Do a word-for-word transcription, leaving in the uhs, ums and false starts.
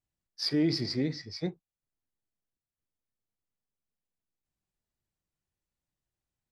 Sí, sí, sí, sí, sí.